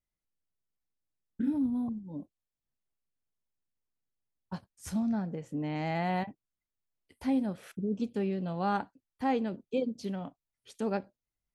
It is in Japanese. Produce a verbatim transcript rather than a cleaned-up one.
うんうんうん。あ、そうなんですね。タイの古着というのは、タイの現地の人が